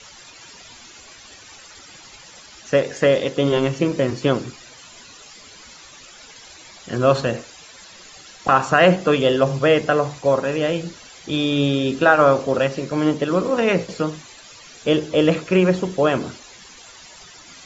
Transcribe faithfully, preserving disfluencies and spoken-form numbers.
Se, se tenían esa intención. Entonces, pasa esto y él los veta, los corre de ahí. Y claro, ocurre cinco minutos. Luego de eso, él, él escribe su poema.